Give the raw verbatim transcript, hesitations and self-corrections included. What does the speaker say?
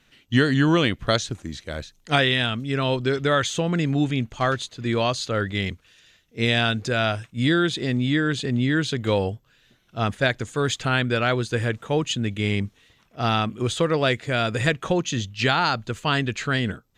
You're you're really impressed with these guys. I am. You know, there there are so many moving parts to the All-Star game. And uh, years and years and years ago, uh, in fact, the first time that I was the head coach in the game, um, it was sort of like uh, the head coach's job to find a trainer.